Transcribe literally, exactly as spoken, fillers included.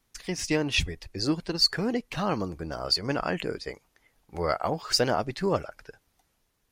Christian Schmidt besuchte das König-Karlmann-Gymnasium in Altötting, wo er auch sein Abitur erlangte.